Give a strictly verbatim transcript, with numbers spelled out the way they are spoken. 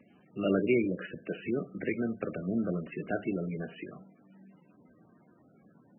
L'alegria i l'acceptació regnen per damunt de l'ansietat i l'alienació.